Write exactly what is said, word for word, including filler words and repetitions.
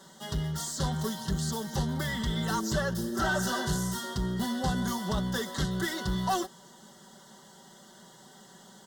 Some for you, some for me. I said presents, wonder what they could be. Oh.